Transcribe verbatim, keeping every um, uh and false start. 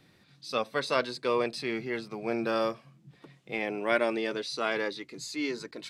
So first I'll just go into, here's the window, and right on the other side, as you can see, is the control